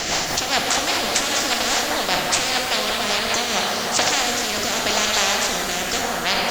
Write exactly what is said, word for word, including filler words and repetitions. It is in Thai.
จะแบบเขาไม่ถึงค่าเชื้อนะเขาแบบแค่โตไปแล้วก็สักห้านาทีแล้วก็เอาไปล้างล้างสูบน้ำก็หอมแล้ว